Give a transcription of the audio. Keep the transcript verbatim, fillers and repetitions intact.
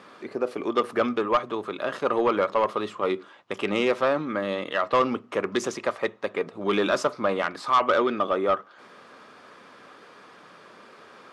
كده في الأوضة في جنب لوحده، وفي الآخر هو اللي يعتبر فاضي شوية، لكن هي فاهم آه، يعتبر متكربسة سيكة في حتة كده، وللأسف ما يعني صعب قوي إن أغيرها.